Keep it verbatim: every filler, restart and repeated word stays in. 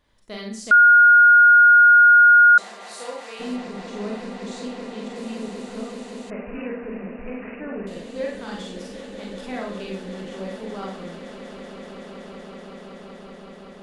Then Sarah, so radiant with joy could proceed to interview with the cook, that Peter couldn't picture with a clear conscience, and Carol gave him a joyful welcome.